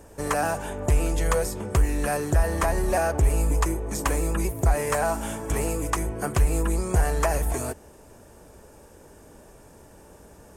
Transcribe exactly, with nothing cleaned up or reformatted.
La, dangerous, ooh la la la la. Playing with you is playing with fire. Playing with you, I'm playing with my life, yo.